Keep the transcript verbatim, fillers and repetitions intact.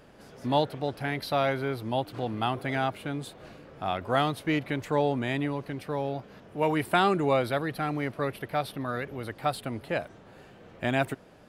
Multiple tank sizes, multiple mounting options, uh, ground speed control, manual control. What we found was every time we approached a customer, it was a custom kit. And after